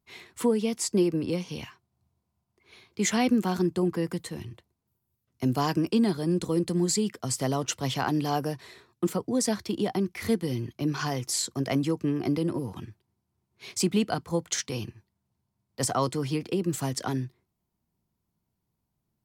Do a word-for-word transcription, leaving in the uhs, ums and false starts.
fuhr jetzt neben ihr her. Die Scheiben waren dunkel getönt. Im Wageninneren dröhnte Musik aus der Lautsprecheranlage und verursachte ihr ein Kribbeln im Hals und ein Jucken in den Ohren. Sie blieb abrupt stehen. Das Auto hielt ebenfalls an.